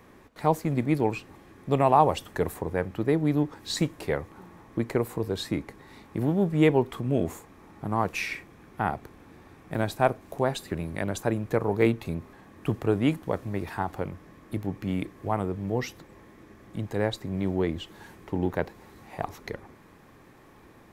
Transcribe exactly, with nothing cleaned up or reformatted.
Healthy individuals don't allow us to care for them. Today we do sick care. We care for the sick. If we would be able to move a notch up and start questioning and start interrogating to predict what may happen, it would be one of the most interesting new ways to look at healthcare.